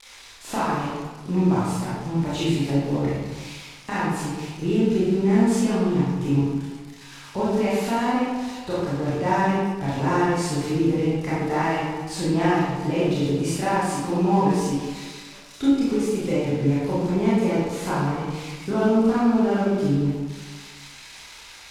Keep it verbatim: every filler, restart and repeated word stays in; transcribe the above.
Fare non basta, non pacifica il cuore, anzi riempie di un'ansia ogni attimo. Oltre a fare, tocca guardare, parlare, sorridere, cantare, sognare, leggere, distrarsi, commuoversi. Tutti questi verbi accompagnati al fare lo allontano dalla routine.